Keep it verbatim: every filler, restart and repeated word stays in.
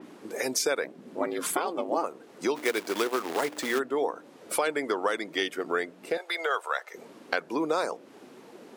and setting. When you've found the one, you'll get it delivered right to your door. Finding the right engagement ring can be nerve-wracking. At Blue Nile,